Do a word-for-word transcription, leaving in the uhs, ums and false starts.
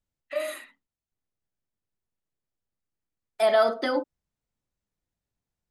Era o teu